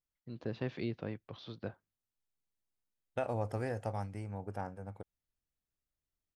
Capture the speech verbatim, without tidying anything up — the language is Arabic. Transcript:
انت شايف ايه طيب بخصوص ده؟ لا، هو طبيعي طبعا، دي موجودة عندنا